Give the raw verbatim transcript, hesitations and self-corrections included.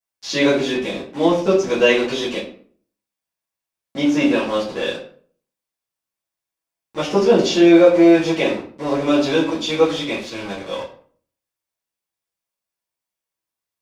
中学受験、もう一つが大学受験についての話で、まあ、一つ目の中学受験、まあ、俺は自分中学受験するんだけど、